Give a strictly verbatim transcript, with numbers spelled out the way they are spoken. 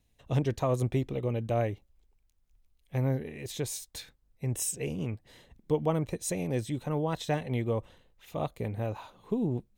one hundred thousand people are going to die. And it's just insane. But what I'm t- saying is you kind of watch that and you go, fucking hell, who